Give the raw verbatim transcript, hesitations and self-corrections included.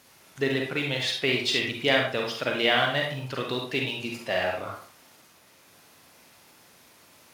delle prime specie di piante australiane introdotte in Inghilterra.